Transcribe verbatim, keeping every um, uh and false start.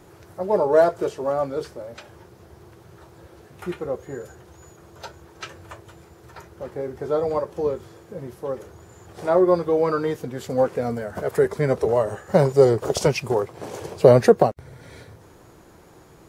I'm going to wrap this around this thing. Keep it up here. Okay, because I don't want to pull it any further. So now we're going to go underneath and do some work down there after I clean up the wire, the extension cord, so I don't trip on it.